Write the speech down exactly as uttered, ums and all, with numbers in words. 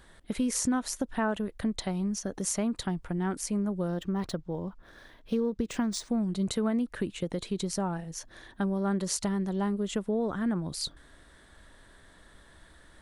If he snuffs the powder it contains, at the same time pronouncing the word Matabor, he will be transformed into any creature that he desires, and will understand the language of all animals.